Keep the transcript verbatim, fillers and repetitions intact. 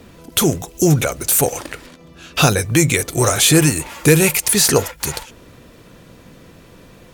tog ordlaget fart. Han lät bygga ett orangeri direkt vid slottet